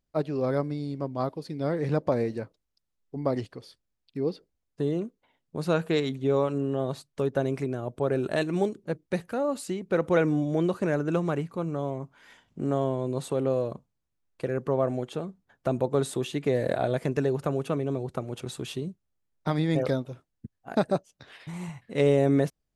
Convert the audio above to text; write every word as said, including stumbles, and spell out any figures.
ayudar a mi mamá a cocinar es la paella con mariscos. ¿Y vos? Sí, vos sabes que yo no estoy tan inclinado por el, el mundo, el pescado sí, pero por el mundo general de los mariscos no, no, no suelo querer probar mucho. Tampoco el sushi, que a la gente le gusta mucho, a mí no me gusta mucho el sushi. A mí me Pero, encanta. ah, eh, me